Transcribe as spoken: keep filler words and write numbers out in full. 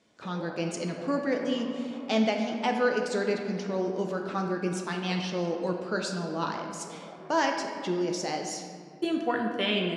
congregants inappropriately, and that he ever exerted control over congregants' financial or personal lives. But, Julia says, the important thing